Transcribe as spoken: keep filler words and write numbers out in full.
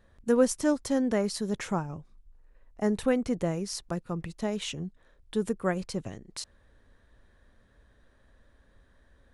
There were still ten days to the trial, and twenty days, by computation, to the great event.